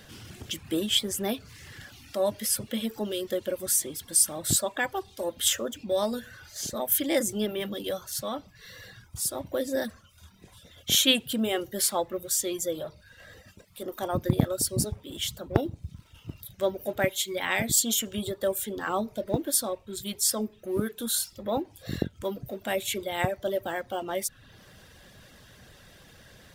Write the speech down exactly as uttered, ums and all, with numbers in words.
de peixes, né? Top, super recomendo aí pra vocês, pessoal. Só carpa top, show de bola. Só filezinha mesmo aí, ó. Só, só coisa chique mesmo, pessoal, pra vocês aí, ó. Aqui no canal Daniela Souza Peixe, tá bom? Vamos compartilhar, assiste o vídeo até o final, tá bom, pessoal? Os vídeos são curtos, tá bom? Vamos compartilhar para levar para mais...